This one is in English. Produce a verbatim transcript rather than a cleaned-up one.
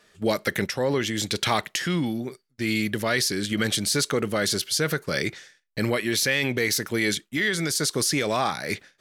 what the controller is using to talk to the devices. You mentioned Cisco devices specifically. And what you're saying basically is you're using the Cisco C L I